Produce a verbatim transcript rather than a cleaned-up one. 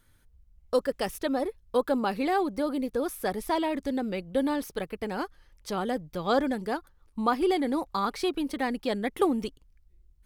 ఒక కస్టమర్ ఒక మహిళా ఉద్యోగినితో సరసాలాడుతున్న మెక్డొనాల్డ్స్ ప్రకటన చాలా దారుణంగా, మహిళలను ఆక్షేపించడానికి అన్నట్లు ఉంది.